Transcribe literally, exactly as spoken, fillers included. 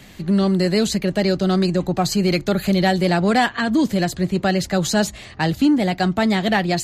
Nomdedeu, secretario autonómic de Ocupació i director general de Labora, aduce las principales causas al fin de la campaña agraria.